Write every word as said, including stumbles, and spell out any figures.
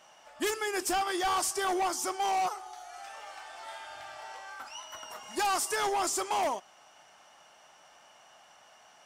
You mean to tell me y'all still want some more? Y'all still want some more?